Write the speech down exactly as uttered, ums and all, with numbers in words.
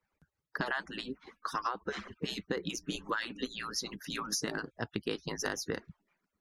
Currently, carbon paper is being widely used in fuel cell applications as well.